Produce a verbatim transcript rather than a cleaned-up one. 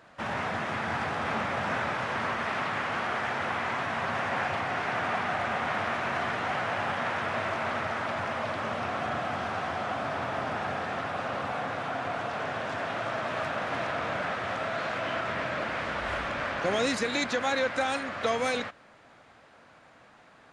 Como dice el dicho, Mario, tanto va el...